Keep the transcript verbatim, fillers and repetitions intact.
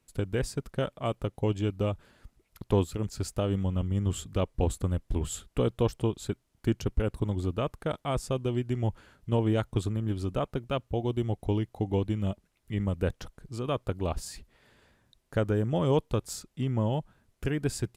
ostaje desetka, a također da to zrnce stavimo na minus da postane plus. To je to što se tiče prethodnog zadatka, a sada vidimo novi jako zanimljiv zadatak da pogodimo koliko godina ima dečak. Zadatak glasi: kada je moj otac imao trideset